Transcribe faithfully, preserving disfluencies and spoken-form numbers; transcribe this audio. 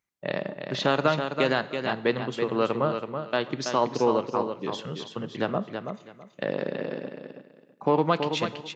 Ee, dışarıdan, dışarıdan gelen, gelen yani benim yani bu sorularımı, sorularımı belki bir saldırı olarak algılıyorsunuz. Bunu bilemem. bilemem. Ee, korumak, korumak için, için